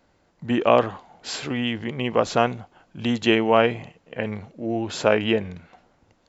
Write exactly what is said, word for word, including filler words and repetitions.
B R Sreenivasan Li Jiawei and Wu Tsai Yen